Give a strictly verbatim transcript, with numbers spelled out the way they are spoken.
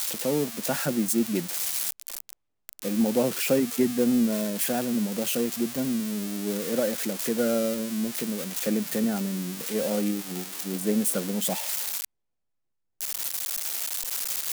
التطور بتاعها بيزيد جدا. الموضوع شيق جدا فعلا، الموضوع شيق جدا. وايه رأيك لو كده ممكن نبقى نتكلم تاني عن ال إيه آي وازاي نستخدمه صح؟